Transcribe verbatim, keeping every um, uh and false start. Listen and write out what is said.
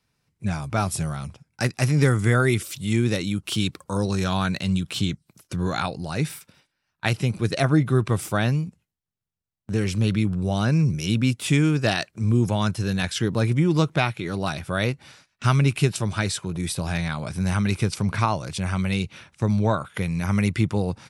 No, bouncing around. I, I think there are very few that you keep early on and you keep throughout life. I think with every group of friends, there's maybe one, maybe two that move on to the next group. Like if you look back at your life, right? How many kids from high school do you still hang out with? And how many kids from college? And how many from work? And how many people